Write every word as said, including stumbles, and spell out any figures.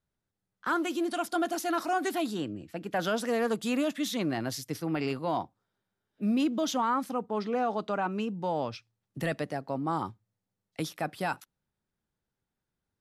Αν δεν γίνει τώρα αυτό μετά σε ένα χρόνο, τι θα γίνει? Θα κοιταζόμαστε και θα λέτε ο Κύριος ποιος είναι, να συστηθούμε λίγο? Μήπως ο άνθρωπος, λέω εγώ τώρα, μήπως ντρέπεται ακόμα? Έχει κάποια